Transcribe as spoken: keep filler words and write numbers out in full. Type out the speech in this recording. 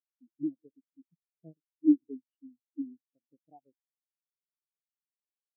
Nigdy ci minister do prawej.